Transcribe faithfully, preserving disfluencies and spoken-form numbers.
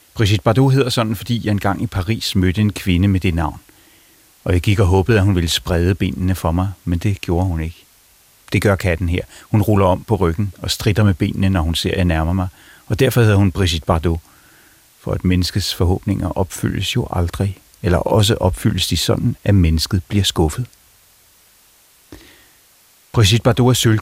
Brigitte Bardot hedder sådan, fordi jeg engang i Paris mødte en kvinde med det navn. Og jeg gik og håbede, at hun ville sprede benene for mig, men det gjorde hun ikke. Det gør katten her. Hun ruller om på ryggen og stritter med benene, når hun ser, at jeg nærmer mig. Og derfor hedder hun Brigitte Bardot. For at menneskets forhåbninger opfyldes jo aldrig, eller også opfyldes de sådan, at mennesket bliver skuffet. Brigitte Bardot er